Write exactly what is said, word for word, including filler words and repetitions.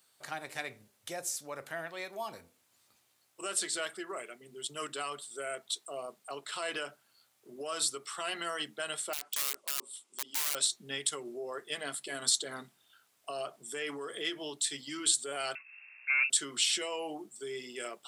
kind of kind of gets what apparently it wanted. Well, that's exactly right. I mean, there's no doubt that uh, Al-Qaeda was the primary benefactor of the U S NATO war in Afghanistan. Uh, they were able to use that to show the uh,